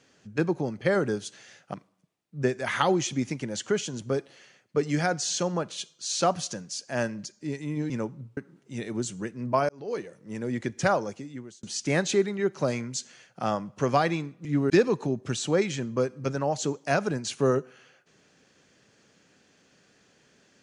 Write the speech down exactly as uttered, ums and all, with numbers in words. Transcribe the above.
biblical imperatives, um, that how we should be thinking as Christians, but but you had so much substance, and you, you know it was written by a lawyer. You know, you could tell like you were substantiating your claims, um, providing you were biblical persuasion, but but then also evidence for